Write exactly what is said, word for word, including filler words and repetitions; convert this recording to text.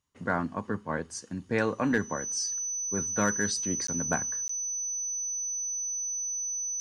brown upperparts and pale underparts, with darker streaks on the back.